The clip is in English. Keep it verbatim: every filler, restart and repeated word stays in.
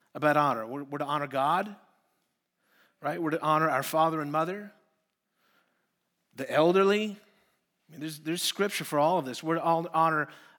about honor. We're, we're to honor God, right? We're to honor our father and mother, the elderly. I mean, there's, there's scripture for all of this. We're to honor